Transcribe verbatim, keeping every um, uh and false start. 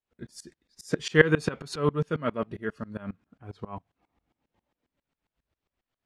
share this episode with them. I'd love to hear from them as well.